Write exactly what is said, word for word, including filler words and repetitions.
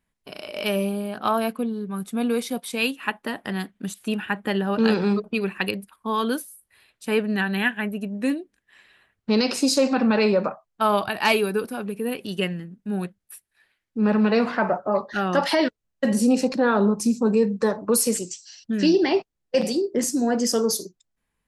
اه آه، ياكل مارشميلو ويشرب شاي. حتى انا مش تيم حتى اللي هو الايس امم. كوفي والحاجات دي خالص. شاي بالنعناع عادي جدا. هناك في شاي مرمرية بقى. اه ايوه دقته قبل كده، يجنن موت. مرمرية وحبق، اه. طب اه. حلو. اديني فكرة لطيفة جدا. بصي يا ستي، في هم. هناك وادي اسمه وادي صدى صوت.